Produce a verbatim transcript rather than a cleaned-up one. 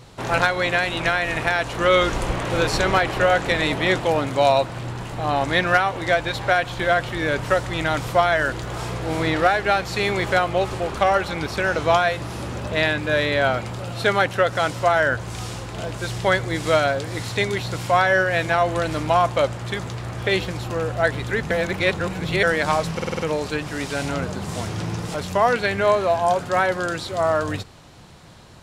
On Highway ninety-nine and Hatch Road with a semi-truck and a vehicle involved. Um, en route, we got dispatched to actually the truck being on fire. When we arrived on scene, we found multiple cars in the center divide and a uh, semi-truck on fire. At this point, we've uh, extinguished the fire, and now we're in the mop-up. Two patients were, actually three patients, get from the area hospitals, injuries unknown at this point. As far as I know, the, all drivers are